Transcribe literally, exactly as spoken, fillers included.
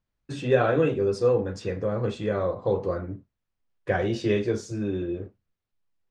需要，因为有的时候我们前端会需要后端改一些，就是